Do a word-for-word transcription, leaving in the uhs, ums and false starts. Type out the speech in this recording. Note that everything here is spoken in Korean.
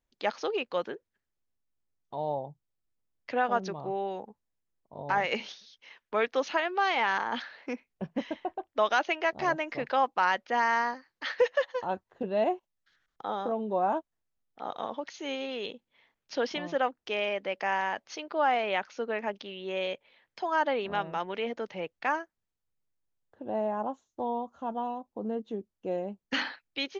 약속이 있거든? 어, 설마. 그래가지고, 어, 아이, 뭘 또 설마야. 너가 생각하는 알았어. 그거 맞아. 아, 그래? 어, 그런 거야? 어, 어, 혹시 어, 조심스럽게 내가 친구와의 약속을 가기 위해 통화를 이만 어. 마무리해도 될까? 그래, 알았어. 가라. 보내줄게. 삐지